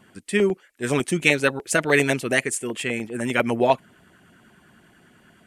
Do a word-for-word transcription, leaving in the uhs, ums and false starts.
the two. There's only two games separating them, so that could still change. And then you got Milwaukee